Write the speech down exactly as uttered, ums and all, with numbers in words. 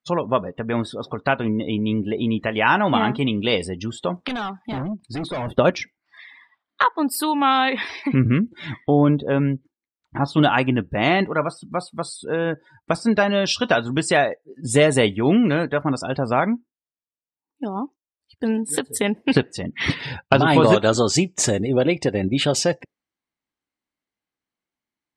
Solo, vabbè, ti abbiamo ascoltato in, in, Ingle- in italiano, ma ja. anche in inglese, giusto? Genau, ja. Mhm. Singst du auch auf Deutsch? Ab und zu mal. Mhm. Und ähm, hast du eine eigene Band oder was, was, was, äh, was sind deine Schritte? Also du bist ja sehr, sehr jung, ne? Darf man das Alter sagen? Ja, ich bin siebzehn. siebzehn. Also mein Gott, also siebzehn. Überleg dir denn, wie ich das